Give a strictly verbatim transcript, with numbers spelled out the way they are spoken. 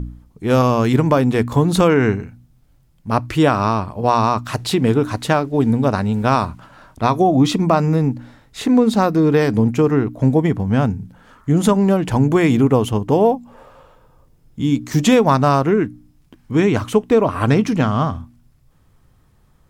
야, 이른바 이제 건설 마피아와 같이 맥을 같이 하고 있는 것 아닌가라고 의심받는 신문사들의 논조를 곰곰이 보면 윤석열 정부에 이르러서도 이 규제 완화를 왜 약속대로 안 해주냐.